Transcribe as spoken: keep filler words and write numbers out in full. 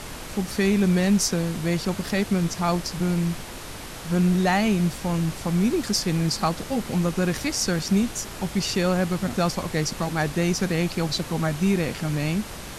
voor vele mensen, weet je, op een gegeven moment houdt hun, hun lijn van familiegeschiedenis houdt op. Omdat de registers niet officieel hebben verteld van oké, okay, ze komen uit deze regio of ze komen uit die regio. Nee,